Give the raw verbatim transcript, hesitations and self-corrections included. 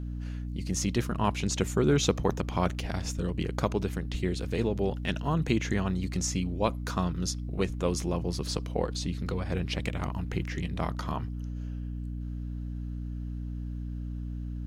You can see different options to further support the podcast. There will be a couple different tiers available, and on Patreon you can see what comes with those levels of support. So you can go ahead and check it out on patreon dot com.